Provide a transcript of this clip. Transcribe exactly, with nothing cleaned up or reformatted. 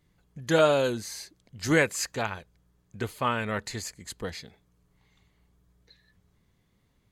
Does Dred Scott define artistic expression?